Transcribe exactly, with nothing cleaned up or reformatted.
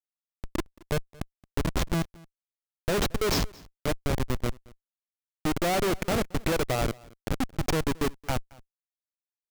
Most of us, we'd rather kind of forget about it.